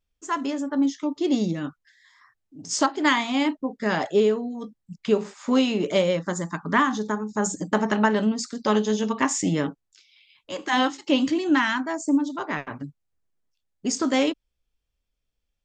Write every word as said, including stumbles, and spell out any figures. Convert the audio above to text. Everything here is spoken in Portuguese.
sabia exatamente o que eu queria. Só que na época eu que eu fui, eh, fazer a faculdade, eu estava faze estava trabalhando no escritório de advocacia. Então eu fiquei inclinada a ser uma advogada. Estudei